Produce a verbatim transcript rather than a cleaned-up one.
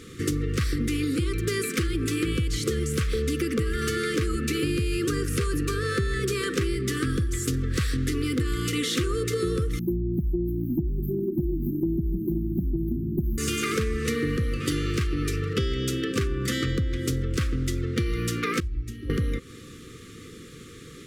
Билет в бесконечность, никогда любимых судьба не предаст. Ты мне даришь любовь.